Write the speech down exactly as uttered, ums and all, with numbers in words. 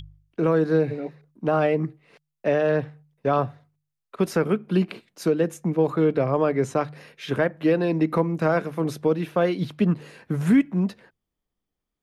Leute, ja. nein. Äh, ja, kurzer Rückblick zur letzten Woche. Da haben wir gesagt, schreibt gerne in die Kommentare von Spotify. Ich bin wütend